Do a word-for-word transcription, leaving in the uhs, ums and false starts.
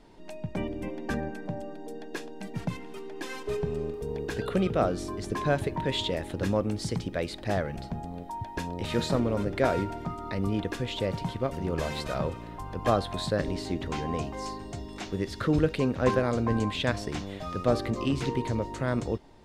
The Quinny Buzz is the perfect pushchair for the modern city-based parent. If you're someone on the go and you need a pushchair to keep up with your lifestyle, the Buzz will certainly suit all your needs. With its cool-looking oval aluminium chassis, the Buzz can easily become a pram or